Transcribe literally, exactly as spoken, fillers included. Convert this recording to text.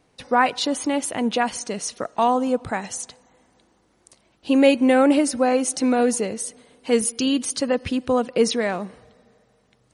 righteousness and justice for all the oppressed. He made known his ways to Moses, his deeds to the people of Israel.